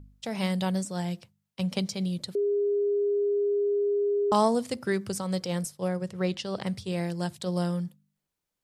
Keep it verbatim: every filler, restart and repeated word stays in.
her hand on his leg, and continued to f- All of the group was on the dance floor with Rachel and Pierre left alone.